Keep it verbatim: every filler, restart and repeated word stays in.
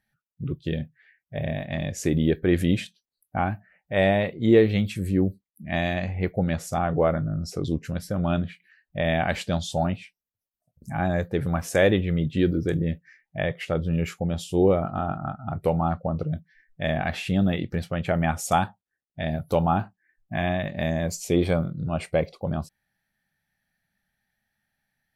do que é, é, seria previsto, tá? É, e a gente viu é, recomeçar agora, né, nessas últimas semanas é, as tensões. Ah, teve uma série de medidas ali é, que os Estados Unidos começou a, a, a tomar contra é, a China e principalmente ameaçar é, tomar, é, é, seja no aspecto comercial,